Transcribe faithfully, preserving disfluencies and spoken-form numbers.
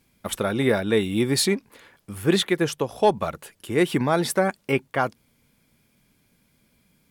Αυστραλία, λέει η είδηση, βρίσκεται στο Χόμπαρτ και έχει μάλιστα εκατό